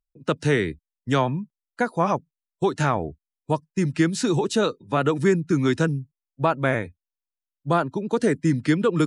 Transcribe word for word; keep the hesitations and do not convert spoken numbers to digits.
tập thể, nhóm, các khóa học, hội thảo hoặc tìm kiếm sự hỗ trợ và động viên từ người thân, bạn bè. Bạn cũng có thể tìm kiếm động lực